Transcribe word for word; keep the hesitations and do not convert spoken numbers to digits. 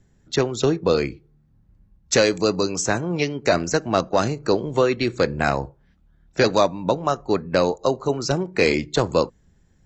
trông rối bời. Trời vừa bừng sáng nhưng cảm giác ma quái cũng vơi đi phần nào. Việc vào bóng ma cụt đầu, ông không dám kể cho vợ.